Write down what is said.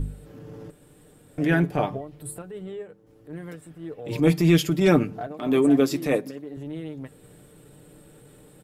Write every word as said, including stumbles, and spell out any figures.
Wie ein Paar. Ich möchte hier studieren, an der Universität.